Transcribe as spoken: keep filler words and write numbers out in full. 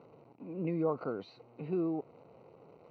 New Yorkers who